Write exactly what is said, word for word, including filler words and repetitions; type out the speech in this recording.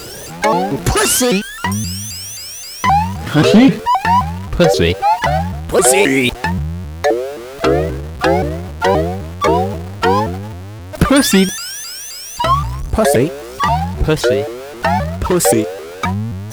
Pussy! Pussy? Pussy. Pussy! Pussy! Pussy! Pussy! Pussy!